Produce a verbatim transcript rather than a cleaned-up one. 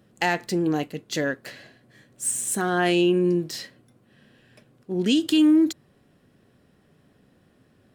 acting like a jerk. Signed, Leaking